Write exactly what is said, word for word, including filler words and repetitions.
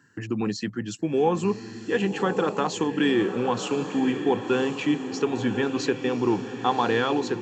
do município de Espumoso, e a gente vai tratar sobre um assunto importante. Estamos vivendo o Setembro Amarelo,